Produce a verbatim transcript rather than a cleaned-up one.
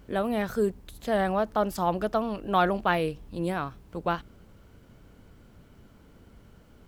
แล้วไงคือแสดงว่าตอนซ้อมก็ต้องน้อยลงไปอย่างเงี้ยเหรอถูกปะ